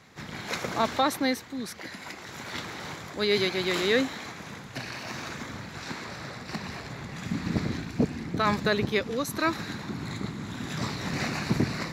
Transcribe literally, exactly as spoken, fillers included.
Опасный спуск. Ой-ой-ой-ой-ой-ой. Там вдалеке остров.